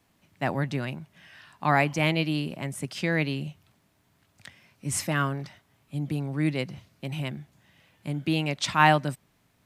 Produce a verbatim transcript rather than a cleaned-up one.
that we're doing. Our identity and security is found in being rooted in him and being a child of